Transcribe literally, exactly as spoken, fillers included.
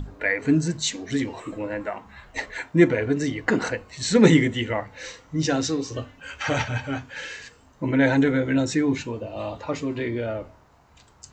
百分之九十九恨共产党，那百分之一更恨，是这么一个地方，你想是不是？我们来看这篇文章最后说的啊，他说这个